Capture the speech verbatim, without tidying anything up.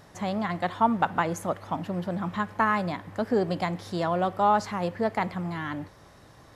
ใช้งานกระท่อมแบบใบสดของชุมชนทางภาคใต้เนี่ยก็คือมีการเคี้ยวแล้วก็ใช้เพื่อการทำงาน